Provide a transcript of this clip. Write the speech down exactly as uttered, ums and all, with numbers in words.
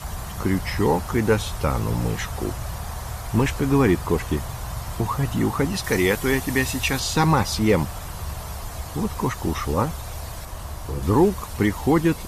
крючок и достану мышку. Мышка говорит кошке: уходи, уходи скорее, а то я тебя сейчас сама съем. Вот кошка ушла. Вдруг приходит